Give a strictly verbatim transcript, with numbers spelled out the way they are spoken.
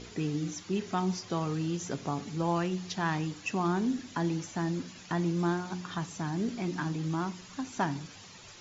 This, we found stories about Loy Chai Chuan, Alisan, Alima Hassan, and Alima Hassan.